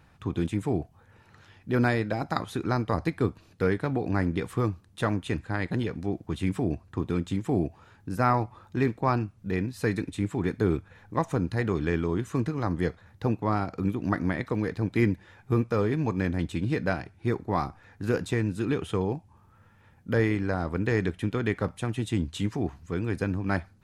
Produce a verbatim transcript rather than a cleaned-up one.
Thủ tướng Chính phủ. Điều này đã tạo sự lan tỏa tích cực tới các bộ ngành địa phương trong triển khai các nhiệm vụ của Chính phủ, Thủ tướng Chính phủ giao liên quan đến xây dựng chính phủ điện tử, góp phần thay đổi lề lối phương thức làm việc thông qua ứng dụng mạnh mẽ công nghệ thông tin, hướng tới một nền hành chính hiện đại, hiệu quả, dựa trên dữ liệu số. Đây là vấn đề được chúng tôi đề cập trong chương trình Chính phủ với người dân hôm nay.